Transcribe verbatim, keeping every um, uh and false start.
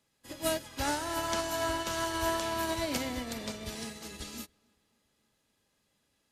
was flying.